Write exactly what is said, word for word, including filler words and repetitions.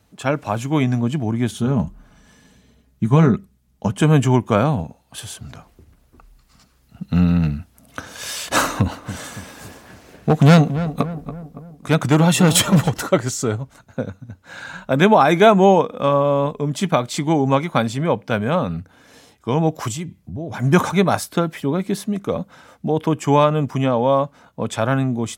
잘 봐주고 있는 건지 모르겠어요. 이걸 어쩌면 좋을까요? 하셨습니다. 음. 뭐 그냥 그냥 그대로 하셔야죠. 뭐 어떡하겠어요. 아, 근데 뭐 아이가 뭐 어, 음치박치고 음악에 관심이 없다면 그걸 뭐 굳이 뭐 완벽하게 마스터할 필요가 있겠습니까? 뭐 더 좋아하는 분야와 어, 잘하는 곳이